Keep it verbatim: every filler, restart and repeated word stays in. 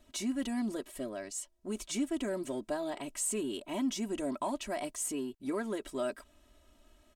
Juvederm Lip Fillers. With Juvederm Volbella X C and Juvederm Ultra X C, your lip look